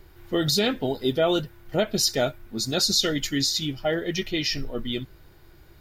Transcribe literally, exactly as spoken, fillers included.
For example, a valid "prepiska" was necessary to receive higher education or be employed.